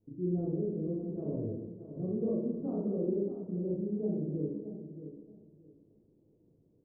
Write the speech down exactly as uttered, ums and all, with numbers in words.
ဒီပညာကိုလည်းကျွန်တော်သိကြပါတယ်နောက်ပြီးတော့အခုစပြီးတော့လည်းကျွန်တော်တို့ပြည်ကနေပြီးတော့